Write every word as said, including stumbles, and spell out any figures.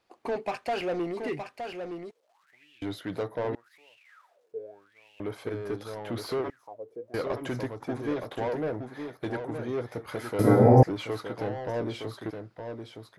Qu'on partage la même idée. Partage la même idée. Je suis d'accord avec toi. Le fait d'être tout seul, à te découvrir toi-même, et découvrir tes préférences, les choses que t'aimes pas, les choses que t'aimes pas, les choses que